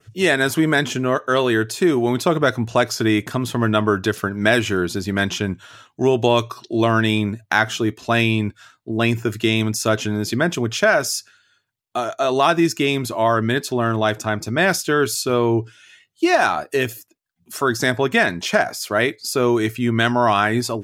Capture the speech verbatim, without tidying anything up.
Yeah, and as we mentioned earlier too, when we talk about complexity, it comes from a number of different measures. As you mentioned, rule book, learning, actually playing, length of game and such. And as you mentioned with chess, uh, a lot of these games are a minute to learn, lifetime to master. So yeah, if, for example, again, chess, right? So if you memorize a